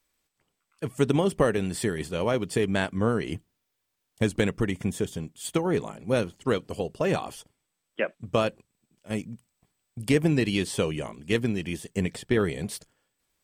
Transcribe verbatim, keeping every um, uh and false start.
For the most part in the series, though, I would say Matt Murray has been a pretty consistent storyline well, throughout the whole playoffs. Yep. But I, given that he is so young, given that he's inexperienced,